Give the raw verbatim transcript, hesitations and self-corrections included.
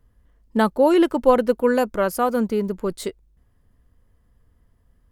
நான் கோயிலுக்கு போறதுக்குள்ள பிரசாதம் தீர்ந்து போச்சு.